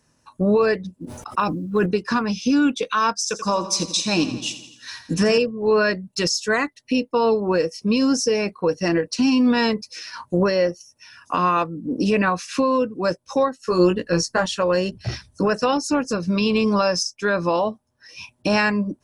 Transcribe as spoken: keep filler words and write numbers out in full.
would uh, would become a huge obstacle to change. They would distract people with music, with entertainment, with, um, you know, food, with poor food especially, with all sorts of meaningless drivel. And